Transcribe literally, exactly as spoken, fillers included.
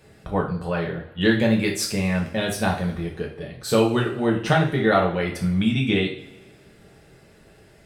important player, you're going to get scammed and it's not going to be a good thing. So we're we're trying to figure out a way to mitigate